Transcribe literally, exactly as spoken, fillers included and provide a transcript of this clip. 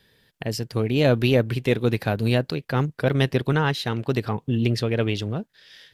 ऐसे थोड़ी है, अभी अभी तेरे को दिखा दूं, या तो एक काम कर, मैं तेरे को ना आज शाम को दिखाऊं, लिंक्स वगैरह भेजूंगा,